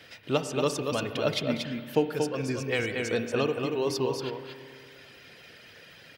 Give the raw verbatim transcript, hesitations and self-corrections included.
lots, lots of money to actually focus on these areas. And a lot of people also